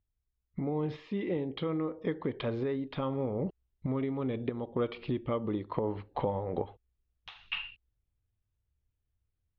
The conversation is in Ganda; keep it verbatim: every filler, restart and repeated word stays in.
Mu nsi entono equator zeeyitamu mulimu ne Democratic Republic of Congo.